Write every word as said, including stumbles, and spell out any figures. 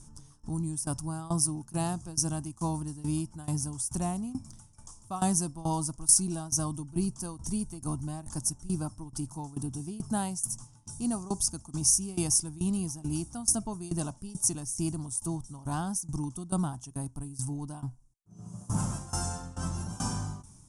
U New South Walesu ukrep zaradi covid devetnajst zaostreni. Pfizer bo zaprosila za odobritev tretjega odmerka cepiva proti covid devetnajst in Evropska komisija je Sloveniji za letos napovedala pet cela sedem odstotno rast bruto domačega proizvoda.